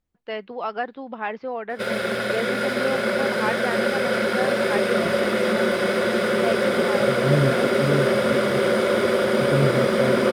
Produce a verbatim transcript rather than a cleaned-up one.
सकता है। तू अगर तू बाहर से ऑर्डर, जैसे तुम लोग को बाहर जाने का मन होता है, खाली हो तो तुम है कि तुम्हारा कोई हाँ, वो तो दोस्त? चलो, वो तो मैं बात कर